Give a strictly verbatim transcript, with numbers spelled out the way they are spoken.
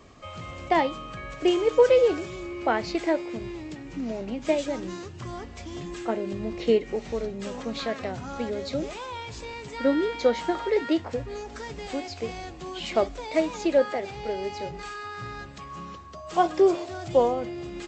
তাই প্রেমে পড়ে গেলে পাশে থাকুন, মনে জায়গা নেই, কারণ মুখের ওপর ওই মুখোশাটা প্রিয়জন। রঙিন চশমা খুলে দেখো, বুঝবে সবটাই ছিল তার প্রয়োজন। কত পর